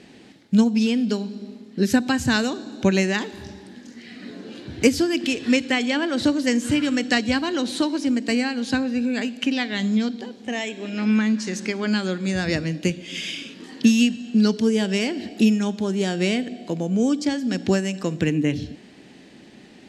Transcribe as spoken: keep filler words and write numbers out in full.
no viendo. ¿Les ha pasado por la edad? Eso de que me tallaba los ojos, en serio, me tallaba los ojos y me tallaba los ojos. Dije, ay, qué lagañota traigo, no manches, qué buena dormida, obviamente. Y no podía ver, y no podía ver, como muchas me pueden comprender.